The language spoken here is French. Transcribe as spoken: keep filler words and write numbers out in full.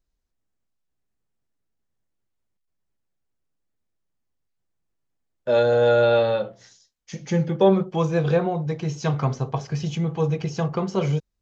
Euh, tu, tu ne peux pas me poser vraiment des questions comme ça, parce que si tu me poses des questions comme ça, je